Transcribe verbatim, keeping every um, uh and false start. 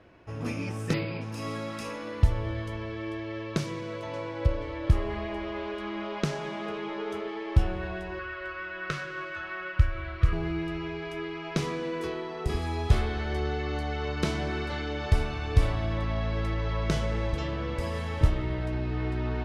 We see.